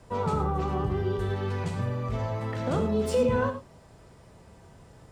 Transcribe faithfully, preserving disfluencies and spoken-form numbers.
こんにちは。